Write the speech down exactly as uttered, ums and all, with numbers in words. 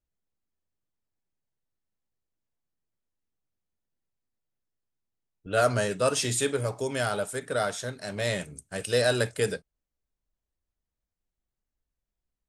لا، ما يقدرش يسيب الحكومي على فكرة، عشان امان، هتلاقي قال لك كده.